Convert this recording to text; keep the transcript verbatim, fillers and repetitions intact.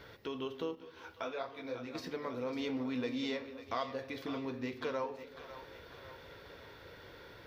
तो दोस्तों अगर आपके नज़दीकी सिनेमाघरों में ये मूवी लगी है, आप जाके इस फिल्म को देख कर आओ।